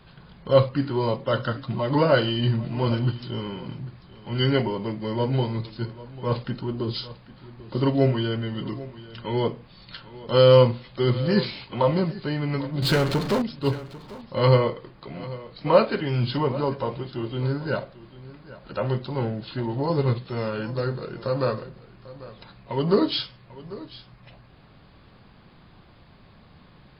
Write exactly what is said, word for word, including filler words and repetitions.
воспитывала так, как могла, и, может быть, у нее не было другой возможности воспитывать дочь. По-другому я имею в виду. Вот. А, то есть здесь момент именно заключается в том, что а, с матерью ничего сделать по сути уже нельзя. Потому что, ну, в силу возраста и так далее, и так далее. А вот дочь, а вот дочь